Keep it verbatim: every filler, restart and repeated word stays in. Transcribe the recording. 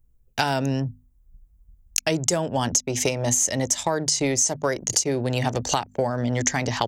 um, I don't want to be famous, and it's hard to separate the two when you have a platform and you're trying to help